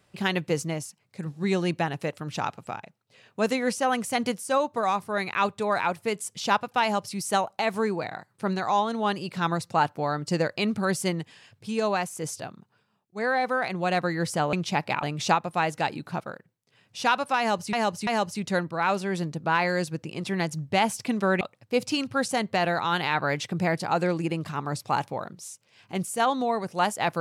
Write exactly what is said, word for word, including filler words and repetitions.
kind of business could really benefit from Shopify. Whether you're selling scented soap or offering outdoor outfits, Shopify helps you sell everywhere, from their all-in-one e-commerce platform to their in-person P O S system. Wherever and whatever you're selling, check out Shopify's got you covered. Shopify helps you helps you helps you turn browsers into buyers with the internet's best converting, fifteen percent better on average compared to other leading commerce platforms, and sell more with less effort